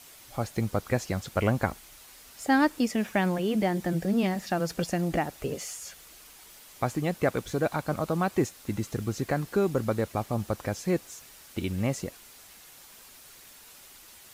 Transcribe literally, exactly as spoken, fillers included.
hosting podcast yang super lengkap. Sangat user-friendly dan tentunya seratus persen gratis. Pastinya tiap episode akan otomatis didistribusikan ke berbagai platform podcast hits di Indonesia.